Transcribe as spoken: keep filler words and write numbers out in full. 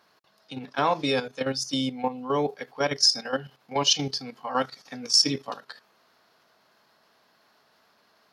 In Albia there is the Monroe Aquatic Center, Washington Park and the City Park.